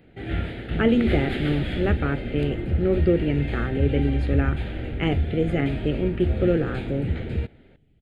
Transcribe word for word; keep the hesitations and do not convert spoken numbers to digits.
All'interno, nella parte nord-orientale dell'isola, è presente un piccolo lago.